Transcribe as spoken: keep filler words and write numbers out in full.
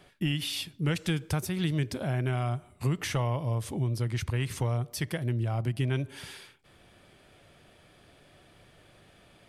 Ich möchte tatsächlich mit einer Rückschau auf unser Gespräch vor circa einem Jahr beginnen.